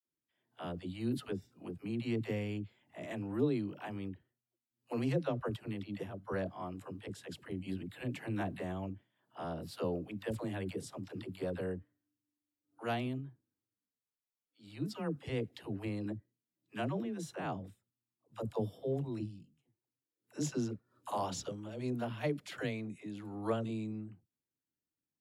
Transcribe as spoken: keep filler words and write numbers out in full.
uh, the youths with, with Media Day. And really, I mean, when we had the opportunity to have Brett on from Pick Six Previews, we couldn't turn that down. Uh, so we definitely had to get something together. Ryan, use our pick to win not only the South, but the whole league. This is awesome. I mean, the hype train is running